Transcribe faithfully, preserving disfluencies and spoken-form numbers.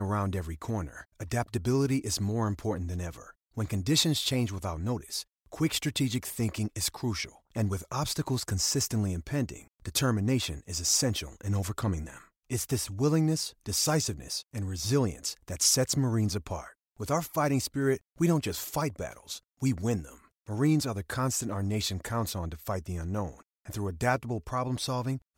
around every corner, adaptability is more important than ever. When conditions change without notice, quick strategic thinking is crucial. And with obstacles consistently impending, determination is essential in overcoming them. It's this willingness, decisiveness, and resilience that sets Marines apart. With our fighting spirit, we don't just fight battles, we win them. Marines are the constant our nation counts on to fight the unknown. And through adaptable problem solving,